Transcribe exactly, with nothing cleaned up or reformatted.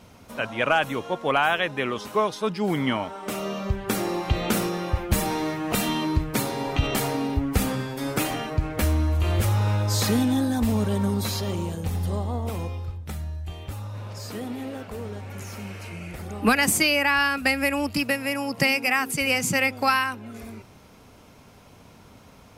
di Radio Popolare dello scorso giugno. Se nell'amore non sei al top, se nella gola ti senti troppo. Buonasera, benvenuti, benvenute, grazie di essere qua.